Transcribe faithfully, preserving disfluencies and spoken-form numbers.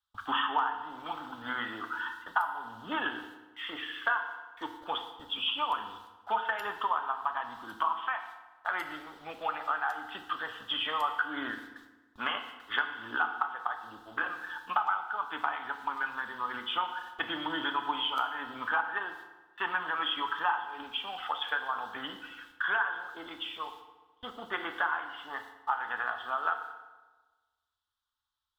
pour choisir le monde pour diriger. Ce n'est pas mon deal, c'est ça que la Constitution dit. Le Conseil électoral n'a pas dit que le parfait. Ça veut dire que nous connaissons en Haïti toute institution en crise. Mais, j'aime là, ça fait partie du problème. Je ne vais pas camper, par exemple, moi-même dans une élection, et puis me lever dans une position là, et me craser. C'est même que monsieur crase une élection, il faut se faire dans nos pays, crase une élection, qui coûte l'État haïtien avec l'international là.